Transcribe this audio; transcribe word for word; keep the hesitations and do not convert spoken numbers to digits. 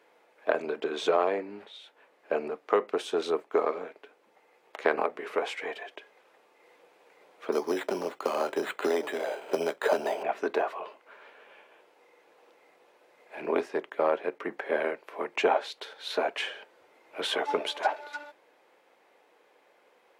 and the designs and the purposes of God cannot be frustrated. For the wisdom of God is greater than the cunning of the devil. And with it God had prepared for just such a circumstance.